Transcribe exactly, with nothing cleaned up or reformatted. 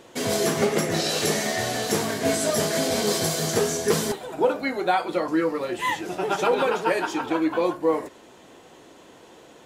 What if we were, that was our real relationship? So much tension until we both broke.